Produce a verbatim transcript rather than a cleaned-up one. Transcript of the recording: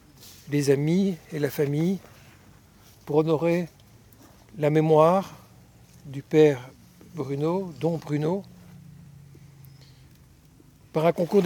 les amis et la famille pour honorer la mémoire du père Bruno, Don Bruno, par un concours